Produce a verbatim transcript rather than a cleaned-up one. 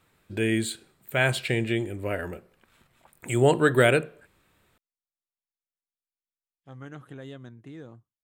today's fast-changing environment. You won't regret it. A menos que le haya mentido.